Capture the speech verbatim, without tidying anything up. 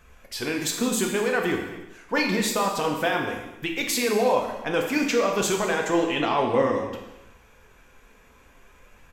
It's an exclusive new interview. Read his thoughts on family, the Ixian War, and the future of the supernatural in our world.